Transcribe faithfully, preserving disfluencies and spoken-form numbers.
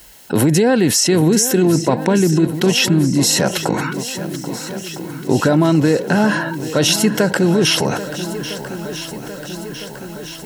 В идеале все выстрелы попали бы точно в десятку. У команды А почти так и вышло.